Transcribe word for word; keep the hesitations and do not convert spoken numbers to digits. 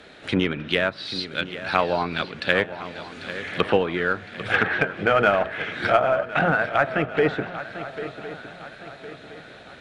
Can you even guess Can you even guess how long that would take? Long that would take? The full year? no, no. Uh, I think basically.